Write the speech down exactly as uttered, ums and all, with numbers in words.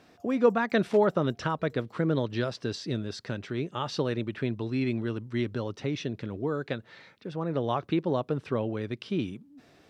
We go back and forth on the topic of criminal justice in this country, oscillating between believing re- rehabilitation can work and just wanting to lock people up and throw away the key.